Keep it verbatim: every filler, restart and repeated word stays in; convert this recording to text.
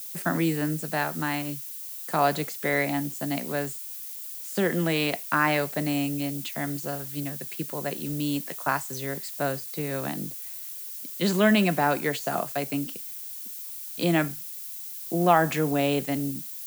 different reasons about my college experience, and it was certainly eye-opening in terms of, you know, the people that you meet, the classes you're exposed to, and just learning about yourself, I think, in a larger way than